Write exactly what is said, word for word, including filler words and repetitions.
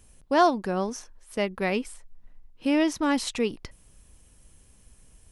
"Well, girls," said Grace, "here is my street.